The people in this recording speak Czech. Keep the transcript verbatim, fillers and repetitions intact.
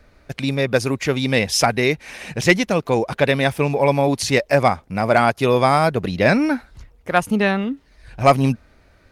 světlými bezručovými sady. Ředitelkou Akademie filmu Olomouc je Eva Navrátilová. Dobrý den. Krásný den. Hlavním